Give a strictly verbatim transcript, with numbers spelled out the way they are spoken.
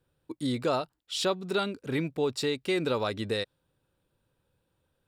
ಈಗ ಶಬ್ದ್ರಂಗ್ ರಿಂಪೋಚೆ ಕೇಂದ್ರವಾಗಿದೆ.